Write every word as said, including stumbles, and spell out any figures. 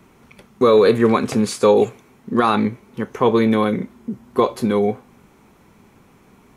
well, if you're wanting to install RAM, you're probably knowing, got to know